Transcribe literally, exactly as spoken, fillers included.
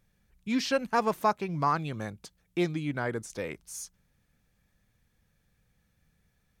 You shouldn't have a fucking monument in the United States.